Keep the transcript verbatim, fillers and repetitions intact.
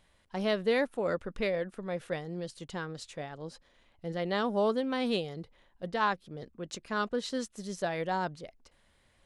I have therefore prepared for my friend Mister Thomas Traddles, and I now hold in my hand a document which accomplishes the desired object.